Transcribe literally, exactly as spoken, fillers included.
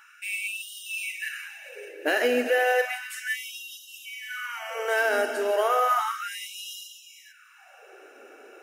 أَإِذَا مِتْنَا تُرَابًا